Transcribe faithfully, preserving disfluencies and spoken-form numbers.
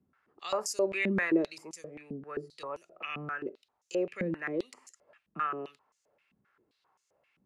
Also, bear in mind that this interview was done on April ninth, um,